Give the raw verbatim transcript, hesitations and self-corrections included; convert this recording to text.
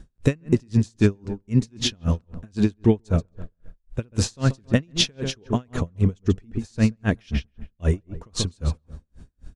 then it is instilled into the child as it is brought up, that at the sight of any church or icon he must repeat the same action, that is, cross himself.